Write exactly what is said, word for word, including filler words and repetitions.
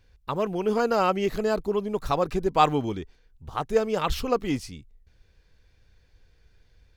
আমার মনে হয় না আমি এখানে আর কোনওদিনও খাবার খেতে পারব বলে। ভাতে আমি আরশোলা পেয়েছি।